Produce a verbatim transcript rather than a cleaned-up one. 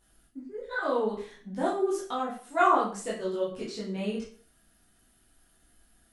No, those are frogs, said the little kitchen maid.